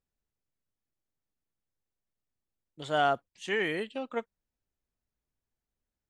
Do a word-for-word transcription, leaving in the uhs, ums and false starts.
O sea, sí, yo creo.